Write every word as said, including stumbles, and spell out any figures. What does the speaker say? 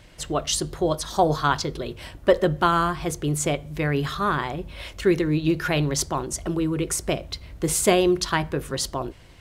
Watch supports wholeheartedly, but the bar has been set very high through the Ukraine response, and we would expect the same type of response.